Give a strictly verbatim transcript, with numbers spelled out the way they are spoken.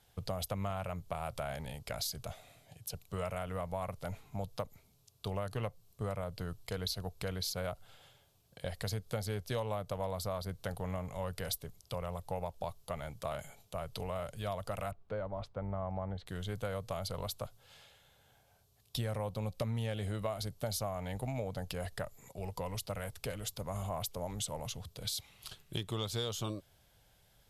jotain sitä määränpäätä, ei niinkään sitä itse pyöräilyä varten, mutta tulee kyllä pyöräytyy kelissä kuin kelissä ja ehkä sitten siitä jollain tavalla saa sitten, kun on oikeasti todella kova pakkanen tai, tai tulee jalkarättejä vasten naamaan, niin kyllä siitä jotain sellaista kieroutunutta mielihyvää sitten saa niin kuin muutenkin ehkä ulkoilusta, retkeilystä vähän haastavammissa olosuhteissa. Niin kyllä se, jos on